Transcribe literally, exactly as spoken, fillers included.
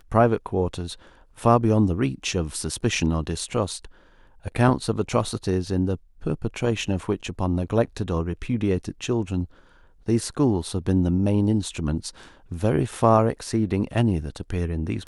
private quarters, far beyond the reach of suspicion or distrust, accounts of atrocities in the perpetration of which upon neglected or repudiated children, these schools have been the main instruments, very far exceeding any that appear in these